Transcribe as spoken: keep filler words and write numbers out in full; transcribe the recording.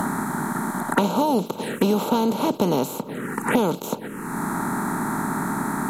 I hope you find happiness, Hertz.